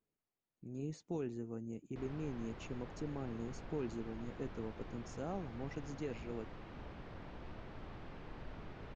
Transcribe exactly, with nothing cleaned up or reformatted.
Неиспользование или менее чем оптимальное использование этого потенциала может сдерживать